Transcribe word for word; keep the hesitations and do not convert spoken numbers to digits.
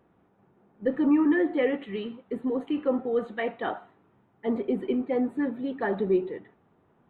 The communal territory is mostly composed by tuff and is intensively cultivated.